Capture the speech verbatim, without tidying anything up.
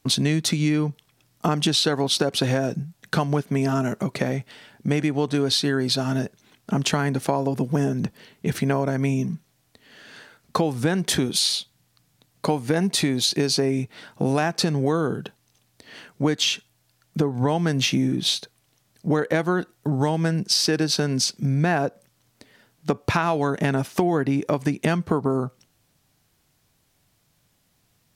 It's new to you. I'm just several steps ahead. Come with me on it, okay? Maybe we'll do a series on it. I'm trying to follow the wind, if you know what I mean. Coventus. Coventus is a Latin word which the Romans used. Wherever Roman citizens met, the power and authority of the emperor